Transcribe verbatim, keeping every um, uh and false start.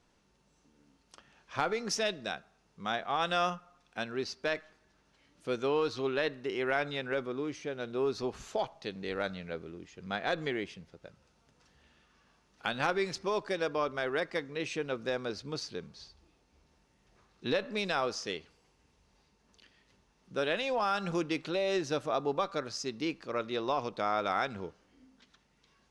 Having said that, my honor and respect for those who led the Iranian Revolution and those who fought in the Iranian Revolution, my admiration for them. And having spoken about my recognition of them as Muslims, let me now say that anyone who declares of Abu Bakr Siddiq radiallahu ta'ala anhu